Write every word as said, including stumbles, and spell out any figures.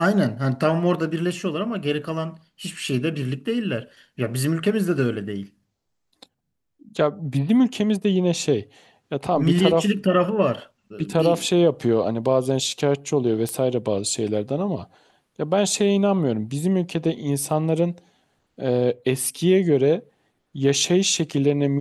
Aynen. Hani tam orada birleşiyorlar ama geri kalan hiçbir şeyde birlik değiller. Ya bizim ülkemizde de öyle değil. Ya bizim ülkemizde yine şey, ya tamam, bir taraf Milliyetçilik tarafı var. bir taraf Bir şey yapıyor, hani bazen şikayetçi oluyor vesaire bazı şeylerden, ama ya ben şeye inanmıyorum. Bizim ülkede insanların e, eskiye göre yaşayış şekillerine